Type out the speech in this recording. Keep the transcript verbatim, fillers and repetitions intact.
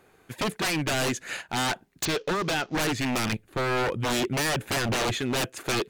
fifteen days uh, to all about raising money for the MAD Foundation. That's for